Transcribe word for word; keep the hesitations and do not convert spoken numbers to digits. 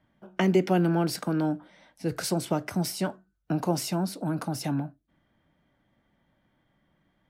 indépendamment de ce qu'on en, de que l'on soit conscient, en conscience ou inconsciemment.